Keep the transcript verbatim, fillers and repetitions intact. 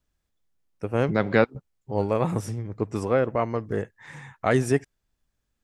انت فاهم؟ ده بجد. والله العظيم كنت صغير بقى عمال ب- عايز يكتب.